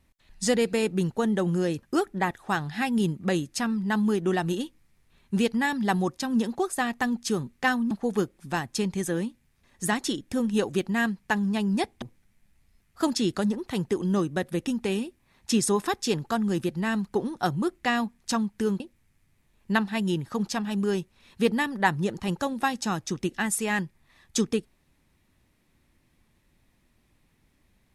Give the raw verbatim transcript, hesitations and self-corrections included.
giê đê pê bình quân đầu người ước đạt khoảng hai nghìn bảy trăm năm mươi đô la Mỹ. Việt Nam là một trong những quốc gia tăng trưởng cao trong khu vực và trên thế giới. Giá trị thương hiệu Việt Nam tăng nhanh nhất. Không chỉ có những thành tựu nổi bật về kinh tế, chỉ số phát triển con người Việt Nam cũng ở mức cao trong tương lai. Năm hai nghìn không trăm hai mươi, Việt Nam đảm nhiệm thành công vai trò Chủ tịch a sê an, Chủ tịch